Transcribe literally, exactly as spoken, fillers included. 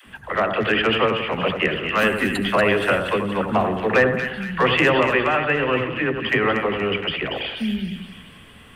Per tant, tot això són, són bestieses. No hi ha dins l'A tot normal i corrent, però sí a l'arribada i a la sortida potser hi haurà coses especials.